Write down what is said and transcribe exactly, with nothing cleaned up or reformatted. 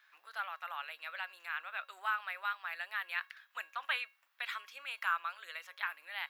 กูตลอดตลอดอะไรเงี้ยเวลามีงานว่าแบบเออว่างไหมว่างไหมแล้วงานเนี้ยเหมือนต้องไปไปทำที่อเมริกามั้งหรืออะไรสักอย่างหนึ่งนี่แหละ